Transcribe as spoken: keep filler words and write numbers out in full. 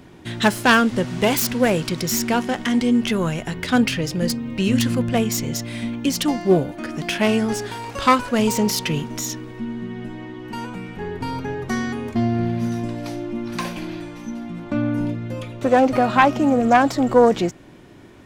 have found the best way to discover and enjoy a country's most beautiful places is to walk the trails, pathways and streets. We're going to go hiking in the mountain gorges.